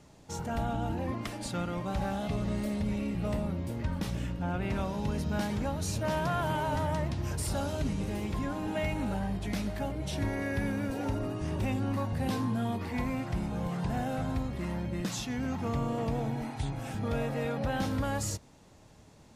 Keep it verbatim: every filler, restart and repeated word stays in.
서로 바라보는 이곳 I will always by your side Sunny day you make my dream come true 행복한 너 그리워 나 우릴 비추고 With you by my side